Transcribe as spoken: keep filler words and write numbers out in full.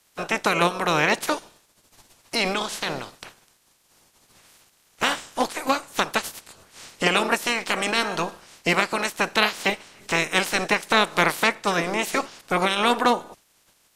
tantito el hombro derecho y no se nota. Ah, ok, bueno, fantástico. Y el hombre sigue caminando y va con este traje que él sentía que estaba perfecto de inicio, pero con el hombro